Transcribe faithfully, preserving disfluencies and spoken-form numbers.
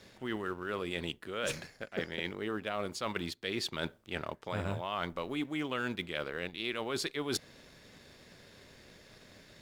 we were really any good. I mean, we were down in somebody's basement, you know, playing uh-huh. along, but we, we learned together, and, you know, it was, it was